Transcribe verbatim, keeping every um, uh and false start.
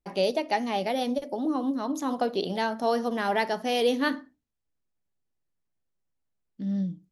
Kể chắc cả ngày cả đêm chứ cũng không không xong câu chuyện đâu. Thôi hôm nào ra cà phê đi ha. Ừ.